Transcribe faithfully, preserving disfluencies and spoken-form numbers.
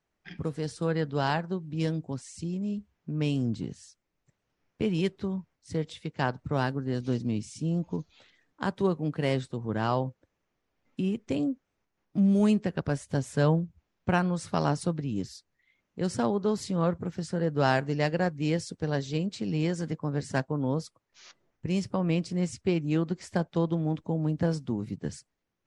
Professor Eduardo Biancosini Mendes, perito, certificado Proagro desde dois mil e cinco, atua com crédito rural e tem muita capacitação para nos falar sobre isso. Eu saúdo ao senhor professor Eduardo e lhe agradeço pela gentileza de conversar conosco, principalmente nesse período que está todo mundo com muitas dúvidas.